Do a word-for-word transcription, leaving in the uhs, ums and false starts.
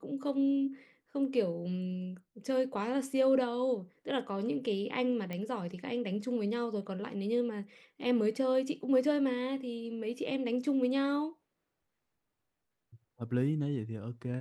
cũng không không kiểu ừm, chơi quá là siêu đâu. Tức là có những cái anh mà đánh giỏi thì các anh đánh chung với nhau, rồi còn lại nếu như mà em mới chơi, chị cũng mới chơi mà, thì mấy chị em đánh chung với nhau. Hợp lý, nếu vậy thì ok.